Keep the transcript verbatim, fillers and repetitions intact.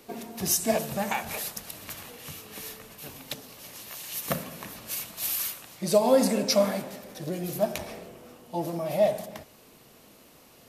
to step back. He's always going to try to bring it back over my head.